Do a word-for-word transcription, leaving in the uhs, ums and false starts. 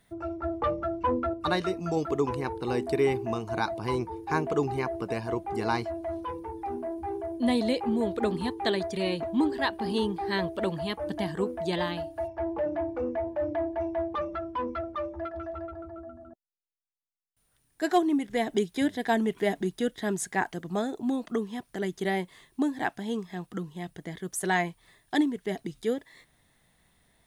อันใดเลี้ยมงประดุงเหียบตะเลยเจเรมังหระพะเฮงห้างประดุงเหียบประเทศฮารุปยาไลในเละม่วงประดงเฮ็บตะไลเจรมึงระประเฮงห่างประดงเฮ็บประเทศรูปยาไลก็กองนิมิตแวะบีจุดจากการมิตแวะบีจุดทำสกัดแต่ประเมื่อม่วงประดงเฮ็บตะไลเจรมึงระประเฮงห่างประดงเฮ็บประเทศรูปสไลอันนิมิตแวะบีจุด